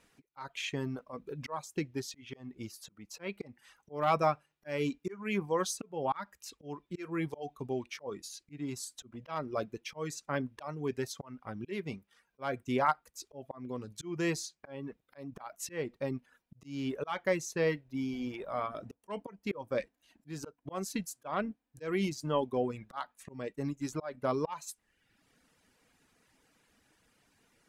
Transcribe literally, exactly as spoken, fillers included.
action, a drastic decision is to be taken, or rather a irreversible act or irrevocable choice. It is to be done, like the choice, I'm done with this one, I'm leaving, like the act of I'm going to do this, and and that's it. And the like I said, the uh, the property of it is that once it's done, there is no going back from it, and it is like the last